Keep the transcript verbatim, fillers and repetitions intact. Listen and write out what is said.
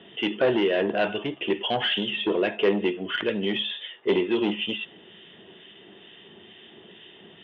Ces paléales abritent les branchies sur laquelle débouchent l'anus et les orifices